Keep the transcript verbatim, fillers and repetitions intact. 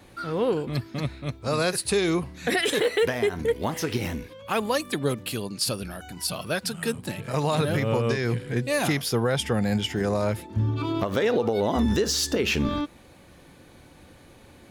Oh. Well, that's two. Banned once again. I like the roadkill in southern Arkansas. That's a good thing. A lot you of know? people do. It yeah. keeps the restaurant industry alive. Available on this station.